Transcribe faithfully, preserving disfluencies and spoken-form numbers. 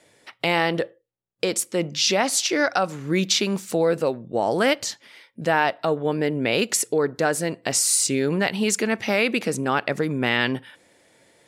And it's the gesture of reaching for the wallet that a woman makes or doesn't assume that he's going to pay, because not every man